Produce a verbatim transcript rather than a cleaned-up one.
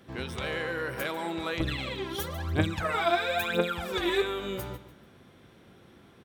'Cause they're hell on ladies and drive them